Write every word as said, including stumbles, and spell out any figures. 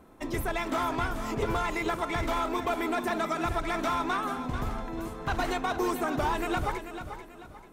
Gisale ngoma, imali lapha kule ngoma, ubomi nothandwa lapha kule ngoma. Abanye babuza ngibani lapha